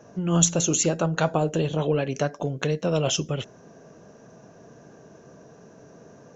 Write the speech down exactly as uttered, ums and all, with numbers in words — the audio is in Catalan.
No està associat amb cap altra irregularitat concreta de la superfície.